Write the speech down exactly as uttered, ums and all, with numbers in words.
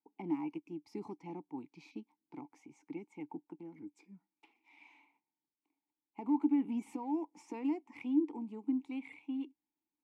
eine eigene psychotherapeutische Praxis. Grüezi, Herr Guggenbühl. Grüezi. Herr Guggenbühl, wieso sollen Kinder und Jugendliche